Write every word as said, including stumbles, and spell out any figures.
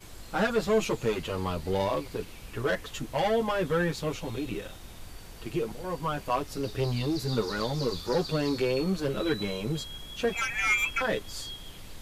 I have a social page on my blog that directs to all my various social media to get more of my thoughts and opinions in the realm of role-playing games and other games. Check out Heights.